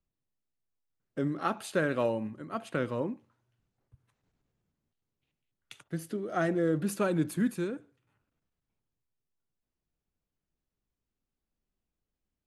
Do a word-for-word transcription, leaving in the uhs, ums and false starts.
Im Abstellraum. Im Abstellraum. Bist du eine, bist du eine Tüte?